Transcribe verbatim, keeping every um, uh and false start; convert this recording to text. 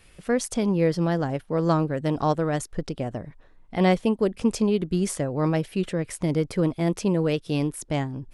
The first ten years of my life were longer than all the rest put together, and I think would continue to be so were my future extended to an ante-Noachian span.